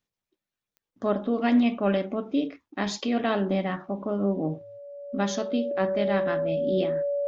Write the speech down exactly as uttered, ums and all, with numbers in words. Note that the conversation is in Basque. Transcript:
Portu gaineko lepotik Askiola aldera joko dugu, basotik atera gabe, ia.